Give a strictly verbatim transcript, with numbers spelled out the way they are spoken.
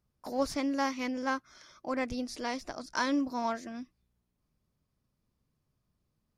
Großhändler, Händler oder Dienstleister aus allen Branchen.